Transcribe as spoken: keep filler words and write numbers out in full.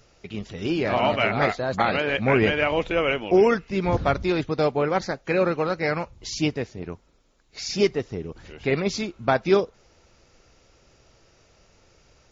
quince días. No, pero, mes, ah, vale, de, muy bien. De agosto ya veremos. Último partido disputado por el Barça, creo recordar que ganó siete cero. siete cero. Sí, sí. Que Messi batió